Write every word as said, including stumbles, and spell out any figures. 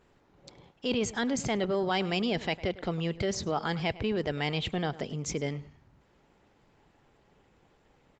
It is understandable why many affected commuters were unhappy with the management of the incident.